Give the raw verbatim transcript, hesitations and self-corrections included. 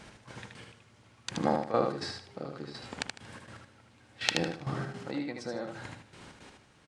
Come on, focus, focus. Shit. Well, you can say it.